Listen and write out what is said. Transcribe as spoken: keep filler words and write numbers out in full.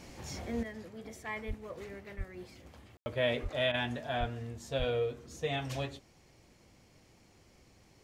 and then we decided what we were going to research. Okay, and um, so Sam, which